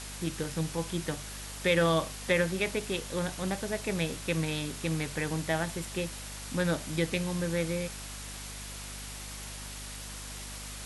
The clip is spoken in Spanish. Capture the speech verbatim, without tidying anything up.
poquitos, un poquito. Pero, pero fíjate que una, una cosa que me, que me, que me preguntabas es que, bueno, yo tengo un bebé de